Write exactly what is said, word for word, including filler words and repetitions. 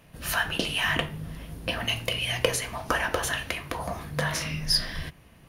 familiar. Es una actividad que hacemos para pasar tiempo juntas. Eso.